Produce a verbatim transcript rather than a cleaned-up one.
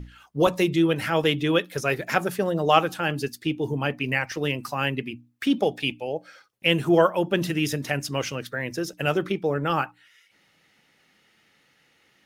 what they do and how they do it, because I have a feeling a lot of times it's people who might be naturally inclined to be people people and who are open to these intense emotional experiences, and other people are not.